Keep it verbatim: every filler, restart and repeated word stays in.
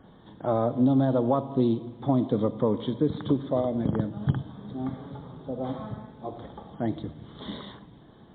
uh, no matter what the point of approach. Is this too far? Maybe I'm... No? Is that right? Okay, thank you.